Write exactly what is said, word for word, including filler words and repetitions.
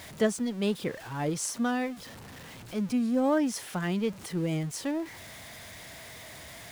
Doesn't it make your eyes smart? And do you always find it to answer?